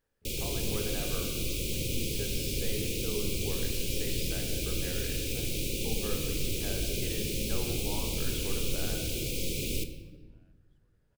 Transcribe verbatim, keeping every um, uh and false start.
Probably more than ever, we need to say those words, safe sex for marriage, overtly, because it is no longer sort of that